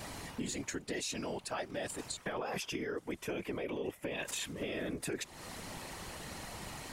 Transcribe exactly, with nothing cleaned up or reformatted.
using traditional type methods. Now last year we took and made a little fence and took